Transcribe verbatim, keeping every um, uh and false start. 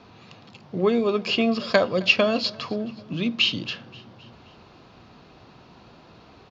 Will the Kings have a chance to repeat?